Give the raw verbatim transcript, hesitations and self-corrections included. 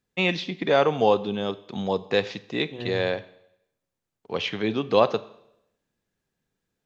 Tem eles que criaram o modo, né? O modo T F T, que é... Eu acho que veio do Dota.